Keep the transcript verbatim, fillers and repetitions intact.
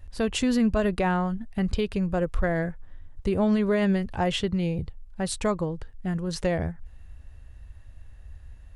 So choosing but a gown, and taking but a prayer, the only raiment I should need, I struggled, and was there.